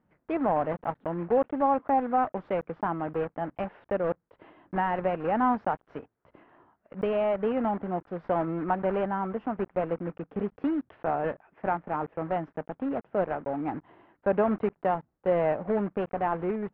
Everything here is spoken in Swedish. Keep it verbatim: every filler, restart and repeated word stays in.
det är valet att de går till val själva och söker samarbeten efteråt när väljarna har sagt sitt. Det, det är ju någonting också som Magdalena Andersson fick väldigt mycket kritik för, framförallt från Vänsterpartiet förra gången. För de tyckte att eh, hon pekade aldrig ut